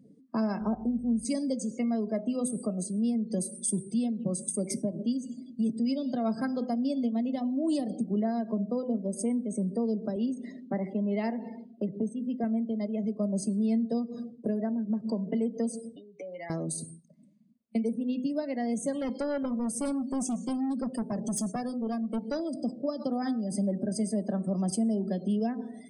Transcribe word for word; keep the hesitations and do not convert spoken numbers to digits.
a, a, en función del sistema educativo sus conocimientos, sus tiempos, su expertise, y estuvieron trabajando también de manera muy articulada con todos los docentes en todo el país para generar específicamente en áreas de conocimiento programas más completos e integrados. En definitiva, agradecerle a todos los docentes y técnicos que participaron durante todos estos cuatro años en el proceso de transformación educativa